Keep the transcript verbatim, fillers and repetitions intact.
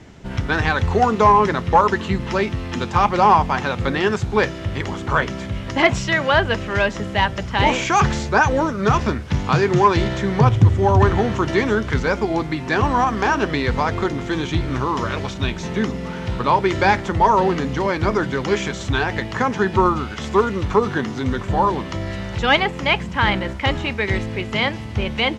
Then I had a corn dog and a barbecue plate, and to top it off, I had a banana split. It was great. That sure was a ferocious appetite. Well, shucks, that weren't nothing. I didn't want to eat too much before I went home for dinner, because Ethel would be downright mad at me if I couldn't finish eating her rattlesnake stew. But I'll be back tomorrow and enjoy another delicious snack at Country Burgers, third and Perkins in McFarland. Join us next time as Country Burgers presents The Adventures